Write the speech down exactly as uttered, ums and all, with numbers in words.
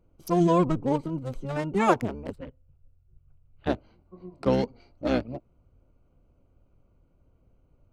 So Lord goes into the ceiling, there I can miss it. Go, uh,